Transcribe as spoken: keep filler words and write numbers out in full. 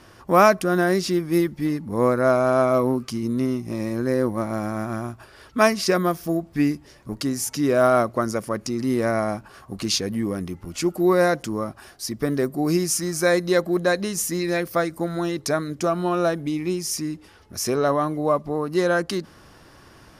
Watu wanaishi vipi bora ukinielewa. Maisha mafupi ukisikia kwanza fuatilia, ukishajua ndipo chukue hatua. Usipende kuhisi zaidi ya kudadisi, haifai kumuita mtu wa Mola ibilisi. Masela wangu wapo jela kitu.